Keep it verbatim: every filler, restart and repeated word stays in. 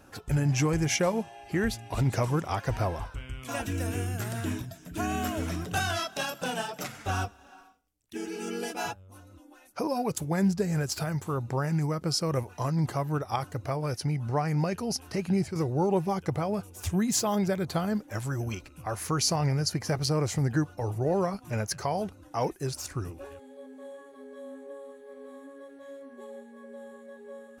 And enjoy the show. Here's Uncovered Acapella. Hello, it's Wednesday and it's time for a brand new episode of Uncovered Acapella. It's me, Brian Michaels, taking you through the world of acapella, three songs at a time every week. Our first song in this week's episode is from the group Aurora, and it's called Out Is Through.